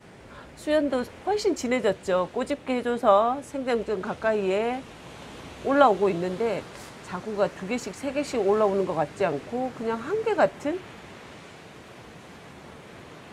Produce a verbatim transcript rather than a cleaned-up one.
수연도 훨씬 진해졌죠. 꼬집게 해줘서 생장점 가까이에 올라오고 있는데 자구가 두 개씩 세 개씩 올라오는 것 같지 않고 그냥 한 개 같은